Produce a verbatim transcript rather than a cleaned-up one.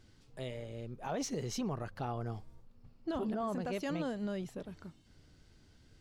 Eh, a veces decimos rascado, ¿no? No, la no, presentación no, no dice rascado.